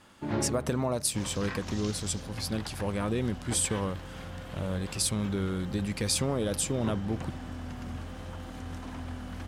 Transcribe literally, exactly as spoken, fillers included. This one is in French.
C'est pas tellement là-dessus, sur les catégories socio-professionnelles qu'il faut regarder, mais plus sur euh, les questions de, d'éducation. Et là-dessus, on a beaucoup